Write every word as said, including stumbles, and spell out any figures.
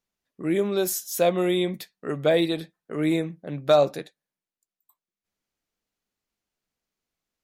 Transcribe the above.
Reamless, semi-reamed, rebated, ream and belted.